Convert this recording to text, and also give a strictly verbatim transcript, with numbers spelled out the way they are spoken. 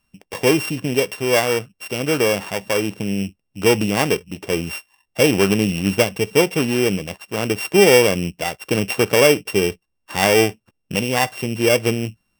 close you can get to our standard or how far you can go beyond it, because, hey, we're going to use that to filter you in the next round of school, and that's going to trickle out to how many options you have in